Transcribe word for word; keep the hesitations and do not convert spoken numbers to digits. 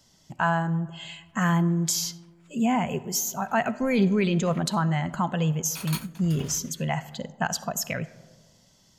Um, and yeah, it was, I, I really, really enjoyed my time there. I can't believe it's been years since we left it. That's quite scary.